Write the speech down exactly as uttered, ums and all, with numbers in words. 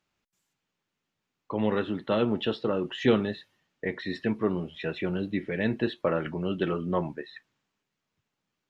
Como resultado de muchas traducciones, existen pronunciaciones diferentes para algunos de los nombres.